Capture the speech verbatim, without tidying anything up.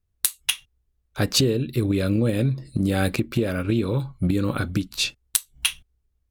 acel i wi angwen nyaka ki pyera aryo bino abic.